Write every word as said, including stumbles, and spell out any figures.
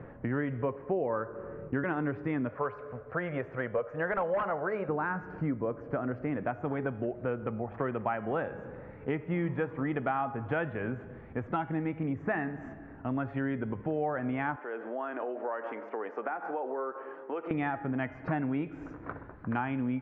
If you read book four, you're going to understand the first previous three books, and you're going to want to read the last few books to understand it. That's the way the, the, the story of the Bible is. If you just read about the judges, it's not going to make any sense unless you read the before and the after as one overarching story. So that's what we're looking at for the next ten weeks, nine weeks.